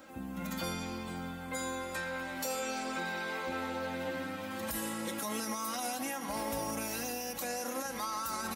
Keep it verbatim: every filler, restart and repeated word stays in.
E con le mani amore per le mani